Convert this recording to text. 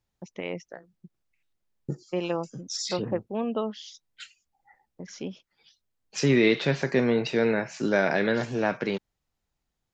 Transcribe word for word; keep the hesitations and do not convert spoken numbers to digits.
Este, esta, de los, los Sí. segundos, así. Sí, de hecho, esa que mencionas, la, al menos la primera.